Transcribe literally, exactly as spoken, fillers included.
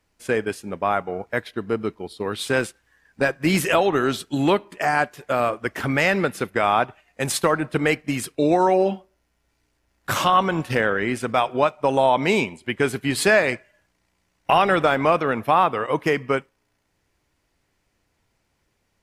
say this in the Bible, extra biblical source, says that these elders looked at uh, the commandments of God and started to make these oral commentaries about what the law means. Because if you say, honor thy mother and father, okay, but